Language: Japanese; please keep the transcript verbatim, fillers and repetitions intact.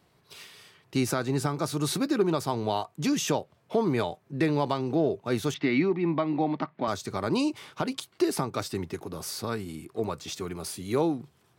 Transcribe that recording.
T サージに参加するすべての皆さんは住所、本名、電話番号、はい、そして郵便番号もタッカーしてからに張り切って参加してみてください。お待ちしておりますよ。